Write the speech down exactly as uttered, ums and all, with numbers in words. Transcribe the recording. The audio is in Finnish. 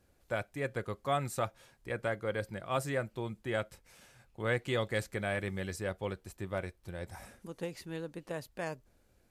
Tietääkö kansa, tietääkö edes ne asiantuntijat, kun hekin on keskenään erimielisiä ja poliittisesti värittyneitä. Mutta eikö meillä pitäisi päättää